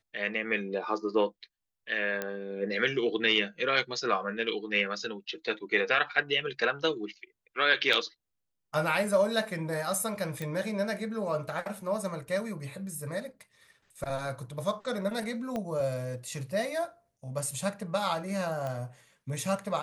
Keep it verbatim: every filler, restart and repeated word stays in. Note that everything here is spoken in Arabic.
آه، نعمل حظاظات، آه، نعمل له اغنيه. ايه رايك مثلا لو عملنا له اغنيه مثلا وتيشيرتات وكده؟ تعرف حد يعمل الكلام ده؟ والف... رايك ايه اصلا؟ انا عايز اقول لك ان اصلا كان في دماغي ان انا اجيب له، انت عارف ان هو زملكاوي وبيحب الزمالك، فكنت بفكر ان انا اجيب له آه، تيشرتايه وبس، مش هكتب بقى عليها، مش هكتب